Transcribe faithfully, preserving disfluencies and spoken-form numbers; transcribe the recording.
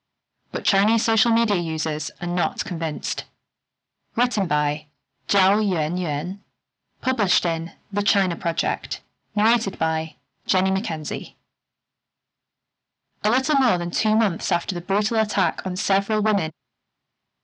But Chinese social media users are not convinced. Written by Zhao Yuanyuan. Published in The China Project. Narrated by Jenny Mackenzie. A little more than two months after the brutal attack on several women